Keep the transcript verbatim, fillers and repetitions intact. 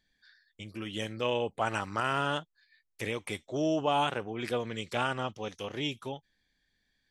incluyendo Panamá, creo que Cuba, República Dominicana, Puerto Rico.